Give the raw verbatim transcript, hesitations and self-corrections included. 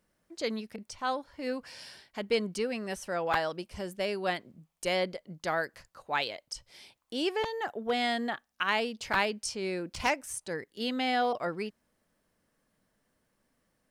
And you could tell who had been doing this for a while because they went dead dark quiet. Even when I tried to text or email or reach